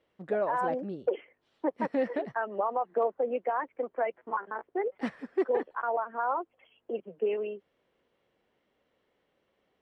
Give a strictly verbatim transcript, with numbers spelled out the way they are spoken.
girls um, like me. A mom of girls, so you guys can pray for my husband because our house is very